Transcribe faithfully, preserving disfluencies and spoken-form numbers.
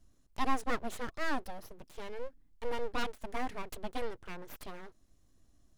That is what we shall all do, said the canon, and then begged the goatherd to begin the promised tale.